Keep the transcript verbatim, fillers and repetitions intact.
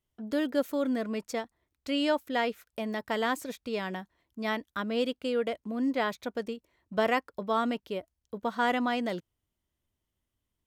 അബ്ദുൾ ഗഫൂർ നിർമ്മിച്ച tree of life എന്ന കലാസൃഷ്ടിയാണ് ഞാൻ അമേരിക്കയുടെ മുൻ രാഷ്ട്രപതി ബരാക് ഒബാമയ്ക്ക് ഉപഹാരമായി നൽകിയത്.